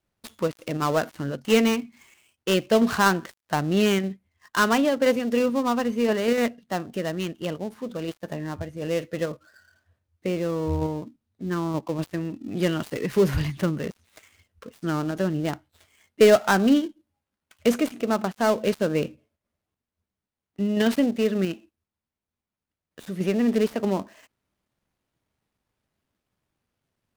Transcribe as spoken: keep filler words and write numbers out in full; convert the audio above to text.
pues Emma Watson lo tiene, eh, Tom Hanks también, Amaya de Operación Triunfo me ha parecido leer tam- que también, y algún futbolista también me ha parecido leer, pero pero no, como estoy, yo no sé de fútbol, entonces pues no, no tengo ni idea. Pero a mí es que sí que me ha pasado eso de no sentirme suficientemente lista como